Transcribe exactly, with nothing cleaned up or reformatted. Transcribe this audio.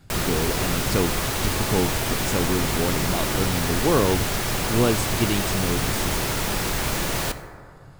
good and so difficult and so rewarding about learning the world was getting to know the system.